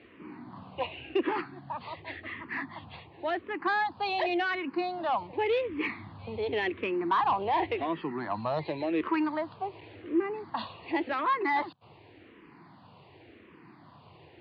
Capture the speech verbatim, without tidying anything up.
What's the currency in the United Kingdom? What is it? In the United Kingdom, I don't know. Possibly American money. Queen Elizabeth money? Oh, that's all I know.